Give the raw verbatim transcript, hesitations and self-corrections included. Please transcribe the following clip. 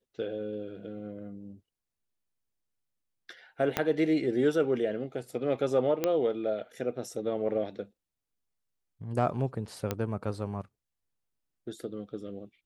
آه، هل الحاجة دي ريوزابل يعني ممكن استخدمها كذا مرة ولا آخرها بستخدمها مرة واحدة؟ لا، ممكن تستخدمها كذا مرة. بستخدمها كذا مرة.